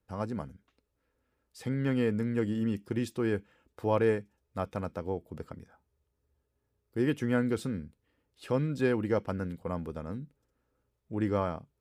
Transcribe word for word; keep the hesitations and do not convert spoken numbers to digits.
당하지만 생명의 능력이 이미 그리스도의 부활에 나타났다고 고백합니다. 그에게 중요한 것은 현재 우리가 받는 고난보다는 우리가